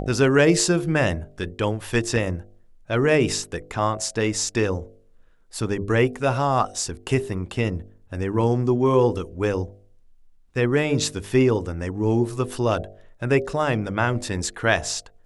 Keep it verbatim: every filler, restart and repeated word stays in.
There's a race of men that don't fit in, a race that can't stay still. So they break the hearts of kith and kin, and they roam the world at will. They range the field and they rove the flood, and they climb the mountain's crest,